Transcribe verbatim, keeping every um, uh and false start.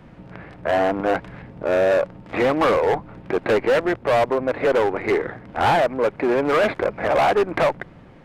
and uh, uh, Jim Rowe to take every problem that hit over here. I haven't looked at any of the rest of them. Hell, I didn't talk to